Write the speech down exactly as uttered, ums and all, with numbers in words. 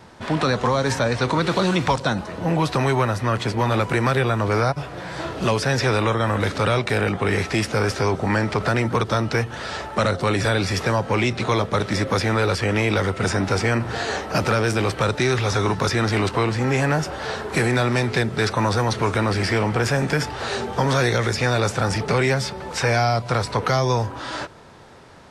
A punto de aprobar esta, este documento, ¿cuál es lo importante? Un gusto, muy buenas noches. Bueno, la primaria, la novedad, la ausencia del órgano electoral, que era el proyectista de este documento tan importante para actualizar el sistema político, la participación de la ciudadanía y la representación a través de los partidos, las agrupaciones y los pueblos indígenas, que finalmente desconocemos por qué no se hicieron presentes. Vamos a llegar recién a las transitorias. Se ha trastocado